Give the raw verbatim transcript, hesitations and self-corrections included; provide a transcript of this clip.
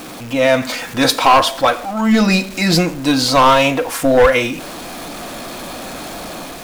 Again, this power supply really isn't designed for a